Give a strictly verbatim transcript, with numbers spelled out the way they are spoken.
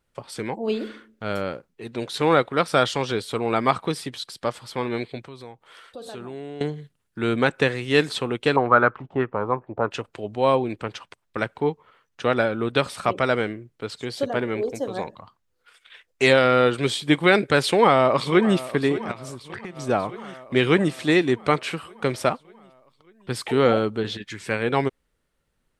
forcément. Oui, Euh, et donc selon la couleur, ça a changé. Selon la marque aussi, parce que c'est pas forcément le même composant. totalement. Selon le matériel sur lequel on va l'appliquer. Par exemple, une peinture pour bois ou une peinture pour placo, tu vois, la- l'odeur sera pas Oui, la même parce que c'est pas les totalement. mêmes Oui, c'est composants vrai. encore. Et euh, je me suis découvert une passion à renifler. Alors c'est très bizarre, hein, mais renifler les peintures comme ça parce que Ok. euh, bah, j'ai dû faire énormément.